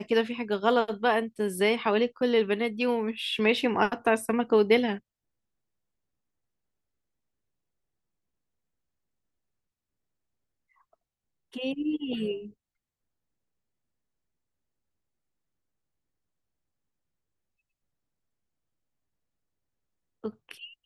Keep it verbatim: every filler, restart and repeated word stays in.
كده في حاجة غلط بقى، انت ازاي حواليك كل البنات دي ومش ماشي مقطع السمكة وديلها؟ اوكي. اوكي.